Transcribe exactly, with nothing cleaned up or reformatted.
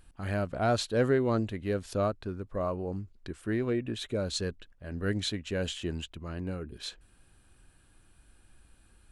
I have asked everyone to give thought to the problem, to freely discuss it, and bring suggestions to my notice.